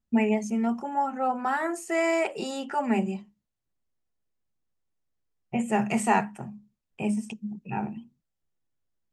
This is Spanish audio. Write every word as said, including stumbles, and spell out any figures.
Comedia, sino como romance y comedia. Esa- exacto. Esa es la palabra.